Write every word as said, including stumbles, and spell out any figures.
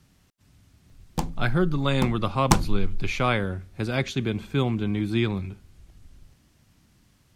I heard the land where the hobbits live, the Shire, has actually been filmed in New Zealand.